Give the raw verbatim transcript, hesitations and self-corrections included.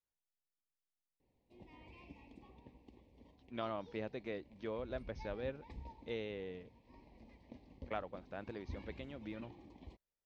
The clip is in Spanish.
No, no, fíjate que yo la empecé a ver, eh, claro, cuando estaba en televisión pequeño, vi unos